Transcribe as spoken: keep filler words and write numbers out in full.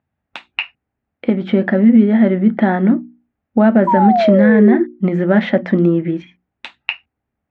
Ebicweka bibiri ahari bitaano waabazamu kinaana niziba ashatu n'eibiri.